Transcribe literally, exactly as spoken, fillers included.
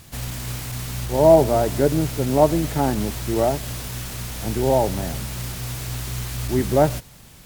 for all thy goodness and loving kindness to us and to all men. We bless